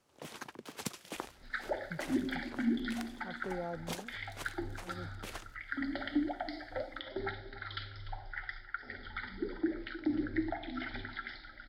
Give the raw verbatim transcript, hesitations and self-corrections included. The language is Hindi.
आपको याद नहीं